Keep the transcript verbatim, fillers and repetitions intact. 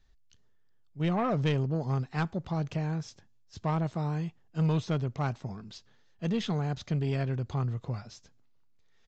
We are available on Apple Podcast, Spotify, and most other platforms. Additional apps can be added upon request.